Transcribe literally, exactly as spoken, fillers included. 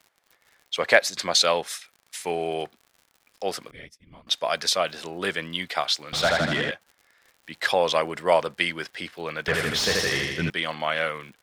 So I kept it to myself for ultimately eighteen months, but I decided to live in Newcastle in the second year because I would rather be with people in a different city than be on my own